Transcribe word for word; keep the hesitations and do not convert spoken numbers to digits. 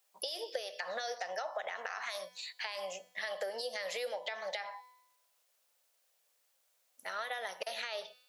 yến về tận nơi tận gốc và đảm bảo hàng hàng hàng tự nhiên, hàng real một trăm phần trăm. Đó, đó là cái hay.